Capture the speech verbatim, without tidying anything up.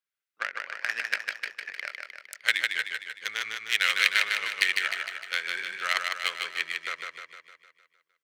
right away. I think that was a good pickup. I do too. And then, then you know, they got an okay draft. They didn't draft until the eighty-seventh.